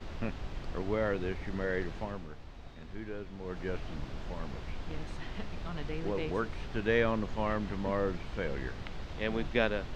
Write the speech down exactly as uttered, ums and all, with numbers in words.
or where that she married a farmer. And who does more justice than the farmers? Yes, on a daily what basis. What works today on the farm, tomorrow's a failure. And we've got a